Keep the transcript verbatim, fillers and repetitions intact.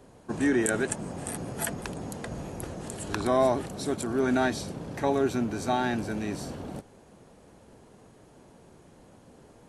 The beauty of it. There's all sorts of really nice colors and designs in these